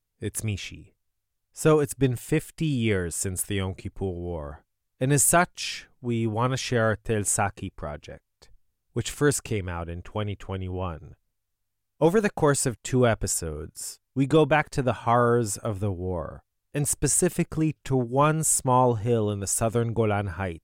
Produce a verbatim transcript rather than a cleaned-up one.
It's Mishi. So it's been fifty years since the Yom Kippur War, and as such, we want to share our Tel Saki project, which first came out in twenty twenty-one. Over the course of two episodes, we go back to the horrors of the war, and specifically to one small hill in the southern Golan Heights